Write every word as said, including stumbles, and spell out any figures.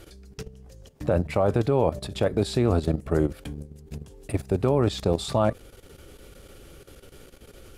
Then try the door to check the seal has improved. If the door is still slight,